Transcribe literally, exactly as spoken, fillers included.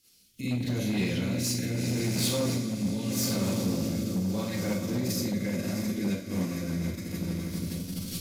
In carriera si caratterizza di solito un buon scalatore, con buone caratteristiche anche da cronometro.